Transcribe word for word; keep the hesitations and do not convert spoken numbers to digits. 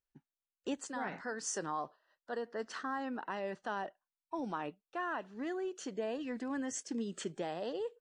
it's not right. personal. But at the time I thought, oh my God, really? Today? You're doing this to me today?